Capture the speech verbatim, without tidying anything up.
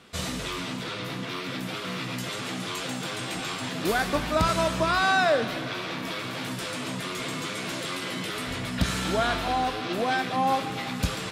แหวกตรงกลางออกไปแหวกออกแหวกออก